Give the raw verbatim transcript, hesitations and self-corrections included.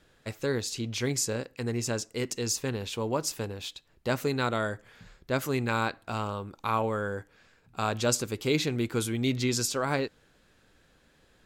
I thirst. He drinks it, and then he says, it is finished. Well, what's finished? Definitely not our, definitely not um, our uh, justification, because we need Jesus to rise.